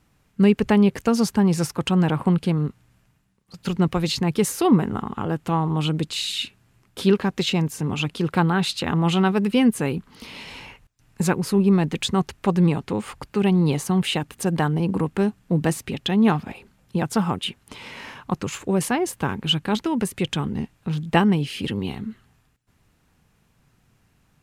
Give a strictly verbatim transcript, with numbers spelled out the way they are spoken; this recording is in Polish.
No i pytanie, kto zostanie zaskoczony rachunkiem, trudno powiedzieć na jakie sumy, no ale to może być kilka tysięcy, może kilkanaście, a może nawet więcej za usługi medyczne od podmiotów, które nie są w siatce danej grupy ubezpieczeniowej. I o co chodzi? Otóż w U S A jest tak, że każdy ubezpieczony w danej firmie